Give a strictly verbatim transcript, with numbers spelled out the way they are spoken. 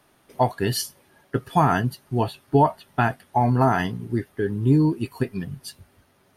In August, the plant was brought back online with the new equipment.